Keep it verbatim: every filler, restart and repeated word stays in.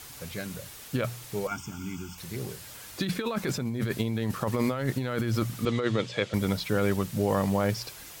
agenda yeah. for ASEAN leaders to deal with. Do you feel like it's a never-ending problem, though? You know, there's a, the movement's happened in Australia with war on waste.